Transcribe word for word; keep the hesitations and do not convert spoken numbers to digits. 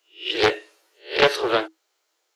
quatre-vingts